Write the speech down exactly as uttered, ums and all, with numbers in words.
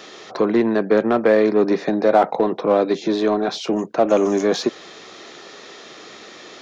Lynn Bernabei lo difenderà contro la decisione assunta dall'Università